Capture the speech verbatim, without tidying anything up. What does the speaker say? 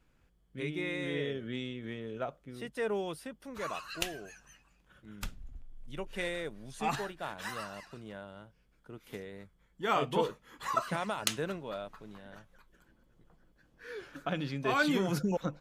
되게 we will rock you. 실제로 슬픈 게 맞고 음, 이렇게 웃을 아. 거리가 아니야 포니야. 그렇게 야 너 그렇게 하면 안 되는 거야 포니야. 아니 근데 아니, 지금 웃은 거